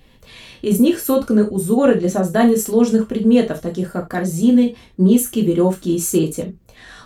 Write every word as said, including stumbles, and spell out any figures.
Из них сотканы узоры для создания сложных предметов, таких как корзины, миски, веревки и сети.